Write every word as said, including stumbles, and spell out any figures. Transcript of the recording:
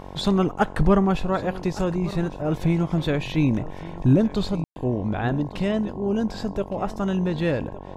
وصلنا لأكبر مشروع اقتصادي سنة ألفين وخمسة وعشرين. لن تصدقوا مع من كان ولن تصدقوا أصلا المجال.